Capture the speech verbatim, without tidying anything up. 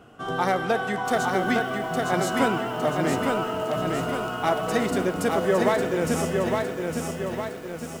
I have let you touch the weak and strength of me. I've tasted the tip of your right, the tip of your right, the tip of your right.